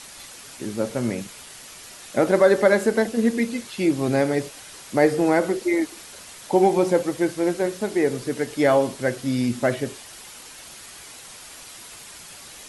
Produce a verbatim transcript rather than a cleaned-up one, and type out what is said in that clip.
exatamente. É um trabalho que parece até ser repetitivo, né? Mas, mas não é porque, como você é professora, você deve saber. Não sei para que aula, para que faixa.